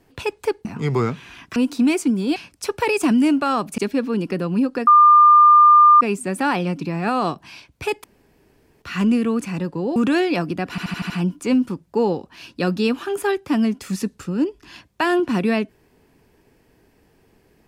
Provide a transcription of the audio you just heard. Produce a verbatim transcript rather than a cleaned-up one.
페트. 이게 뭐야? 우리 김혜수님, 초파리 잡는 법 직접 해보니까 너무 효과가 있어서 알려드려요. 페트 반으로 자르고 물을 여기다 반쯤 붓고 여기에 황설탕을 두 스푼, 빵 발효할